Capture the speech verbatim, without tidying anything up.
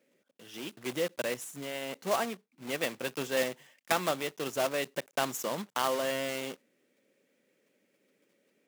žiť, kde presne, to ani neviem, pretože kam ma vietor zavieť, tak tam som, ale